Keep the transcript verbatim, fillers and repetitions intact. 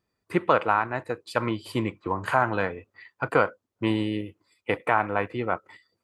ที่เปิดร้านนะจะจะมีคลินิกอยู่ข้างๆเลยถ้าเกิดมีเหตุการณ์อะไรที่แบบ